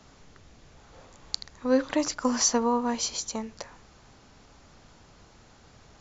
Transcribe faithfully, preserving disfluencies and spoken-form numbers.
выбрать голосового ассистента